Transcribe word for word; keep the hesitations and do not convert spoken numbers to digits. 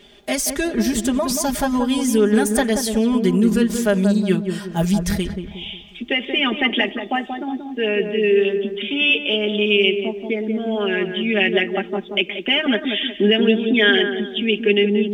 Est-ce que justement ça favorise l'installation des nouvelles familles à Vitré ? Tout à fait. En fait, la croissance de Vitré, elle est essentiellement due à de la croissance externe. Nous avons ici un tissu économique